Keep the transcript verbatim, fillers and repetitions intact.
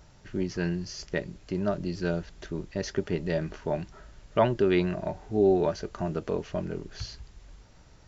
reasons that did not deserve to exculpate them from wrongdoing or who was accountable for the ruse.